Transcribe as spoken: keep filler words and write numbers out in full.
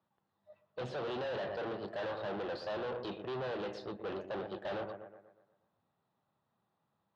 Es sobrina del actor mexicano Jaime Lozano y prima del ex futbolista mexicano